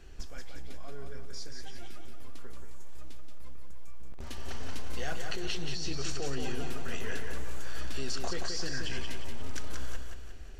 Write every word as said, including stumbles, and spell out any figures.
by people other than the Synergy crew. The application you see before you, right here, is Quick Synergy.